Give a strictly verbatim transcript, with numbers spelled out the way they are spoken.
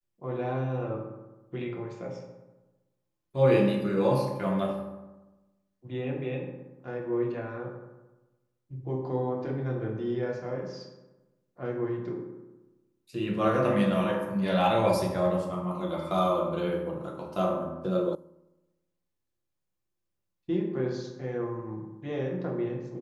Hola, Willy, ¿cómo estás? Todo bien, Nico, ¿y vos? ¿Qué onda? Bien, bien. Ahí voy ya un poco terminando el día, ¿sabes? Ahí voy, ¿y tú? Sí, por acá también, la verdad que fue un día largo, así que ahora ya más relajado, en breve por acostarme. ¿Qué tal vos? Sí, pues em, bien, también.